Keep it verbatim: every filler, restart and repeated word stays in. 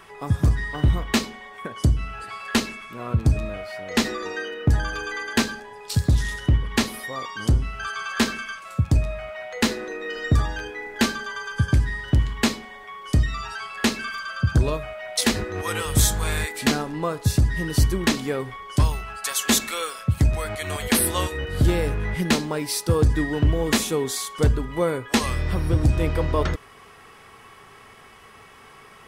Uh-huh, uh-huh. I don't even know, son. What the fuck, man? Hello? What up, swag? Not much in the studio. Oh, that's what's good. You working on your flow? Yeah, and I might start doing more shows. Spread the word. What? I really think I'm about to